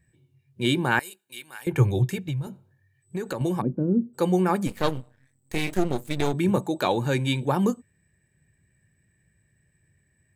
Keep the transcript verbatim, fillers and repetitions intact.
Nghĩ mãi, nghĩ mãi rồi ngủ thiếp đi mất. Nếu cậu muốn hỏi tớ, có muốn nói gì không? Thì thư một video bí mật của cậu hơi nghiêng quá mức.